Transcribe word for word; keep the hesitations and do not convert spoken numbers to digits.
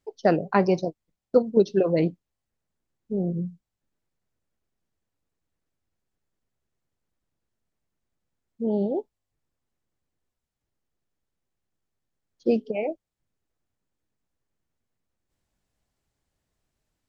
चलो आगे चलो, तुम पूछ लो भाई। हम्म। हम्म। ठीक है।